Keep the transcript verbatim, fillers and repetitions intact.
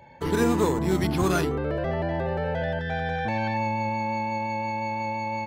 触れるぞ劉備兄弟。